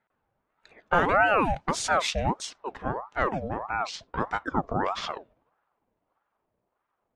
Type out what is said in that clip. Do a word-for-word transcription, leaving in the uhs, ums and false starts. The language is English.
Earlier, associates of her early members of the corporation.